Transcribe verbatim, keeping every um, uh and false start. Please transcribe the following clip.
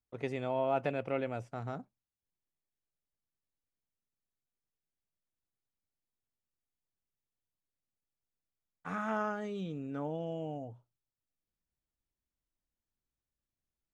porque si no va a tener problemas. Ajá. Ay, no.